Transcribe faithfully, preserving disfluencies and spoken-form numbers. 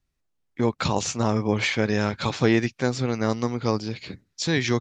Yok kalsın abi boş ver ya. Kafayı yedikten sonra ne anlamı kalacak? Sen